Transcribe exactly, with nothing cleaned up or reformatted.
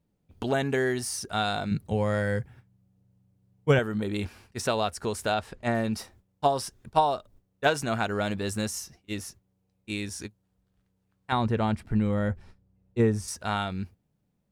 blenders um, or whatever it may be. They sell lots of cool stuff. And Paul's Paul does know how to run a business. He's he's a talented entrepreneur. Is um,